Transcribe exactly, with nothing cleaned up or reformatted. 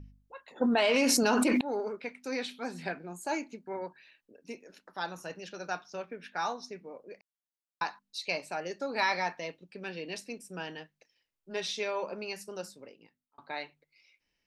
Remédios, não, tipo, o que é que tu ias fazer? Não sei, tipo, pá, não sei, tinhas que contratar pessoas para ir buscá-los, tipo, ah, esquece, olha, eu estou gaga até, porque imagina, este fim de semana nasceu a minha segunda sobrinha, ok?